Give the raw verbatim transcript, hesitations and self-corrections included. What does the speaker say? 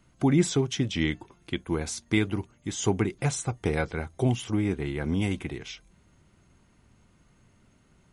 Por isso eu te digo que tu és Pedro, e sobre esta pedra construirei a minha igreja.